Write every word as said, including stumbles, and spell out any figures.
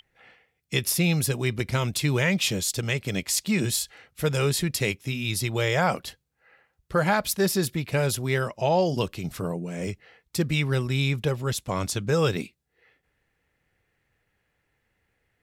It seems that we've become too anxious to make an excuse for those who take the easy way out. Perhaps this is because we are all looking for a way to be relieved of responsibility.